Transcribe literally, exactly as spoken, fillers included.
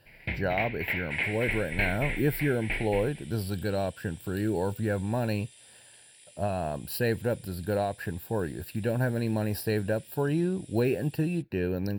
job if you're employed right now. If you're employed, this is a good option for you. Or if you have money um, saved up, this is a good option for you. If you don't have any money saved up for you, wait until you do and then